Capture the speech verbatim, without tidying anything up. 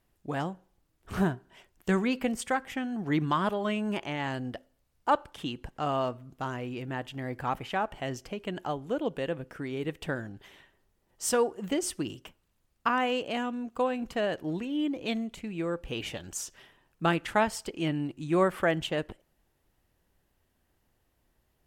Well, the reconstruction, remodeling, and upkeep of my imaginary coffee shop has taken a little bit of a creative turn. So this week, I am going to lean into your patience, my trust in your friendship,